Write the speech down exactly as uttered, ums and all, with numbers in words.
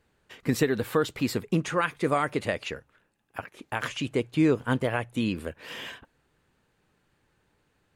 considered the first piece of interactive architecture, architecture interactive.